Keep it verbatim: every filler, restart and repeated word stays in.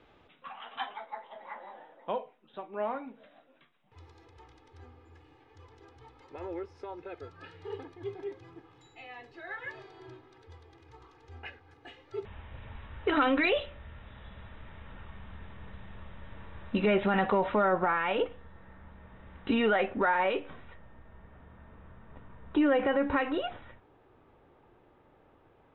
Oh, something wrong? Mama, where's the salt and pepper? And turn. You hungry? You guys want to go for a ride? Do you like rides? Do you like other puggies?